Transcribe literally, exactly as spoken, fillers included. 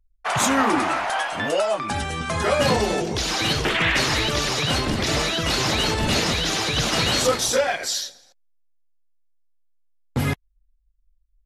two, one, go! Success!